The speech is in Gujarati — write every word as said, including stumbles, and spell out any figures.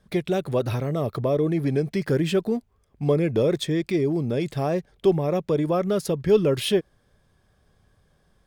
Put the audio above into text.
કેટલાક વધારાના અખબારોની વિનંતી કરી શકું? મને ડર છે કે એવું નહીં થાય તો મારા પરિવારના સભ્યો લડશે.